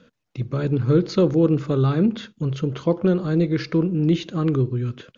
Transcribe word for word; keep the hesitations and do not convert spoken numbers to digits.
Die beiden Hölzer wurden verleimt und zum Trocknen einige Stunden nicht angerührt.